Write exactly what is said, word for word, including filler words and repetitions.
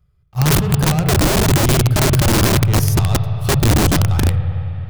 آخر کار یہ گھر گھر کے ساتھ ختم ہو جاتا ہے۔